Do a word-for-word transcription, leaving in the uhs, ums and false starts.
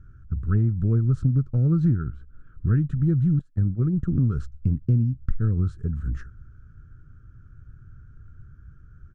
The brave boy listened with all his ears, ready to be of use and willing to enlist in any perilous adventure.